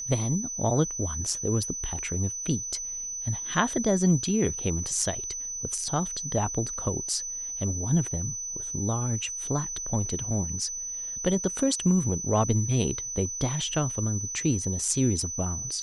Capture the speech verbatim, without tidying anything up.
Then, all at once, there was the pattering of feet, and half a dozen deer came into sight with soft dappled coats, and one of them with large, flat-pointed horns. But at the first movement Robin made, they dashed off among the trees in a series of bounds.